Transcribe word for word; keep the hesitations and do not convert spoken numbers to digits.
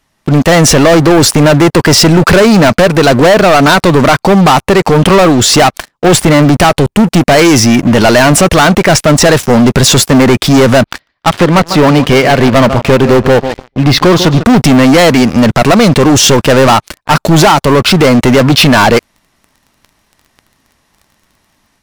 Statunitense Lloyd Austin ha detto che se l'Ucraina perde la guerra la NATO dovrà combattere contro la Russia. Austin ha invitato tutti i paesi dell'Alleanza Atlantica a stanziare fondi per sostenere Kiev. Affermazioni che arrivano poche ore dopo il discorso di Putin ieri nel Parlamento russo, che aveva accusato l'Occidente di avvicinare